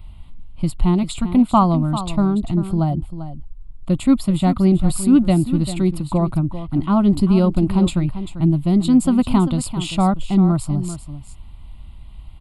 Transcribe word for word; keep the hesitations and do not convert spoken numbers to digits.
His panic-stricken followers turned and fled. The troops of Jacqueline pursued them through the streets of Gorkum and out into the open country, and the vengeance of the Countess was sharp and merciless.